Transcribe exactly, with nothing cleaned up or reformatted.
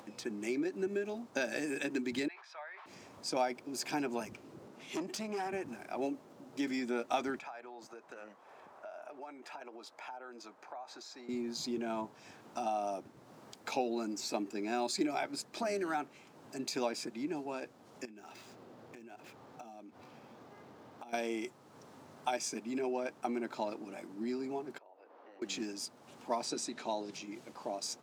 to name it in the middle, uh, at the beginning, sorry. So I was kind of like hinting at it, and I won't give you the other titles that the, uh, one title was Patterns of Processes, you know, uh, colon something else. You know, I was playing around until I said, you know what, enough, enough. Um, I, I said, you know what, I'm going to call it what I really want to call it, which is process ecology across